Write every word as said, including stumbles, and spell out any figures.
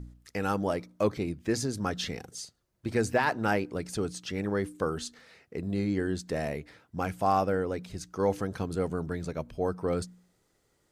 And I'm like, okay, this is my chance. Because that night, like, so it's January first, and New Year's Day, my father, like his girlfriend comes over and brings like a pork roast.